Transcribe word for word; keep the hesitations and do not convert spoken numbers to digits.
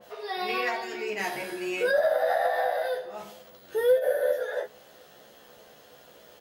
Lina tuloy natin, Lin.